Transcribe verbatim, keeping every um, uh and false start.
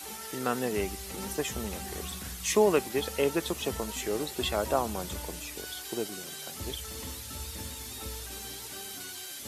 bilmem nereye gittiğimizde şunu yapıyoruz. Şu olabilir, evde Türkçe konuşuyoruz, dışarıda Almanca konuşuyoruz. Bu da bir yöntemdir.